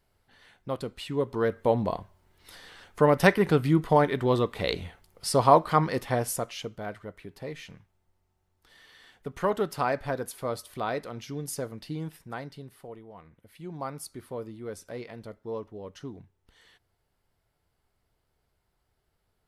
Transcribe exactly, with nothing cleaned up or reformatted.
not a purebred bomber. From a technical viewpoint, it was okay. So how come it has such a bad reputation? The prototype had its first flight on June seventeenth, nineteen forty-one, a few months before the U S A entered World War Two.